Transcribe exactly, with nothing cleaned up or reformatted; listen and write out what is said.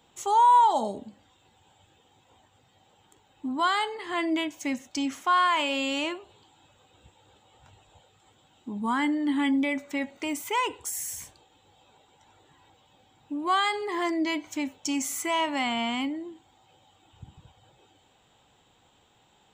four. one hundred fifty-five. one hundred fifty-six. one hundred fifty-seven.